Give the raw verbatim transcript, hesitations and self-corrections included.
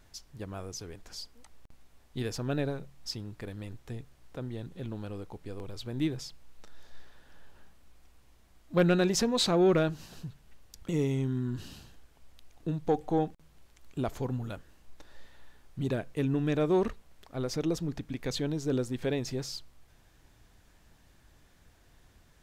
llamadas de ventas. Y de esa manera se incremente también el número de copiadoras vendidas. Bueno, analicemos ahora eh, un poco la fórmula. Mira, el numerador, al hacer las multiplicaciones de las diferencias,